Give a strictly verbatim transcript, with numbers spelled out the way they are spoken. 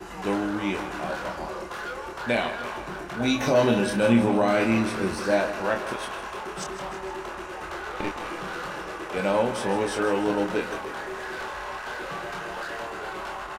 the real alcohol. Now, we come in as many varieties as that breakfast. You know, so is there a little bit